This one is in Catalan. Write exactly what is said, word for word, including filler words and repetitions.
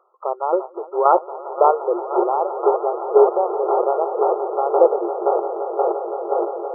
Canal situat dalt del pilar que flanqueja el barranc de la Vista.